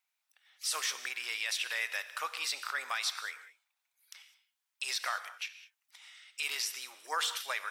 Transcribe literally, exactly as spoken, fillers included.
social media yesterday that cookies and cream ice cream is garbage. It is the worst flavor.